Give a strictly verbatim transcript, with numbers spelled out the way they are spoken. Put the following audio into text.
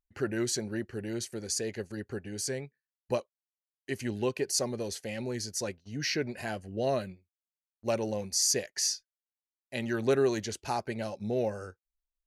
produce and reproduce for the sake of reproducing. But if you look at some of those families, it's like you shouldn't have one, let alone six. And you're literally just popping out more